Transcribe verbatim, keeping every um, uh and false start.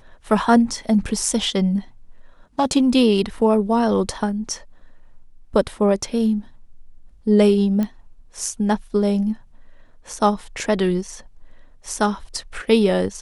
for hunt and precision, not indeed for a wild hunt, but for a tame, lame, snuffling, soft treaders, soft prayers